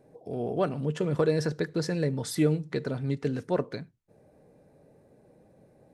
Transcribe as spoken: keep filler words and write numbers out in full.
o bueno, mucho mejor en ese aspecto es en la emoción que transmite el deporte.